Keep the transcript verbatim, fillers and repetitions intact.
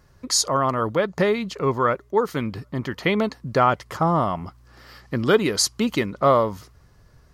Links are on our webpage over at orphaned entertainment dot com. And Lydia, speaking of